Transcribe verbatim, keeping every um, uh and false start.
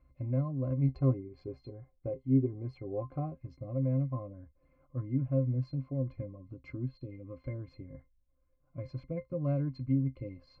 And now let me tell you, sister, that either Mister Walcott is not a man of honor, or you have misinformed him of the true state of affairs here. I suspect the latter to be the case,